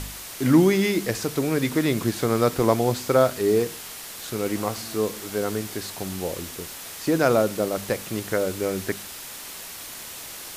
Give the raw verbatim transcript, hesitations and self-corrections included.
lui è stato uno di quelli in cui sono andato alla mostra e sono rimasto veramente sconvolto, sia dalla, dalla tecnica, dalla tec-